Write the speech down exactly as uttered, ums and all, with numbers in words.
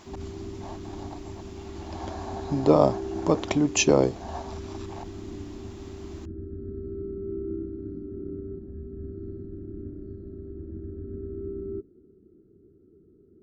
да подключай